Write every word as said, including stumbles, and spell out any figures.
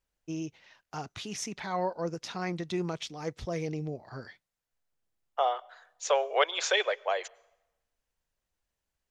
the uh, P C power or the time to do much live play anymore. Uh, so when you say like live,